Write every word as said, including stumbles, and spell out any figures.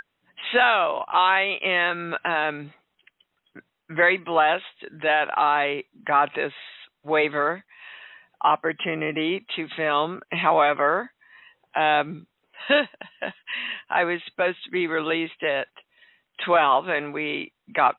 So I am um, very blessed that I got this waiver opportunity to film. However, um, I was supposed to be released at twelve, and we got